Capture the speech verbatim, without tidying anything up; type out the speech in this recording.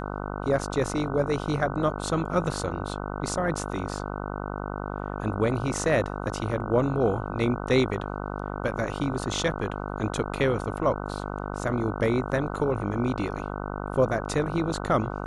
he asked Jesse whether he had not some other sons besides these. And when he said that he had one more named David, but that he was a shepherd and took care of the flocks, Samuel bade them call him immediately, for that till he was come